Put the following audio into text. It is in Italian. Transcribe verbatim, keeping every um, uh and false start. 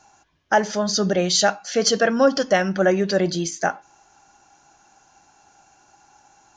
Alfonso Brescia fece per molto tempo l'aiuto regista.